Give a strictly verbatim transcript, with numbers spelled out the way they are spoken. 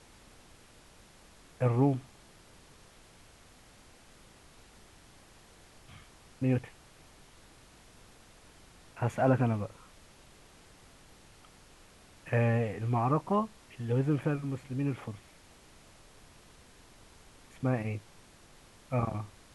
الروم. نيوتن. هسألك انا بقى. آه المعركة اللي هزم فيها المسلمين الفرس اسمها ايه؟ اه